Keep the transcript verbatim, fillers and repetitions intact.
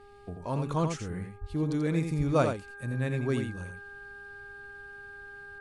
On the contrary, he will do anything you like, and in any way you like.